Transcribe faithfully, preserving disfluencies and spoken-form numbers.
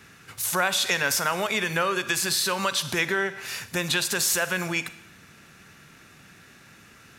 fresh in us. And I want you to know that this is so much bigger than just a seven-week